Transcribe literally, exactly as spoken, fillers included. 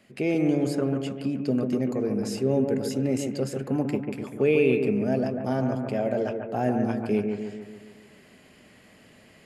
Pequeño, un ser muy chiquito, no tiene coordinación, pero sí necesito hacer como que, que juegue, que mueva las manos, que abra las palmas, que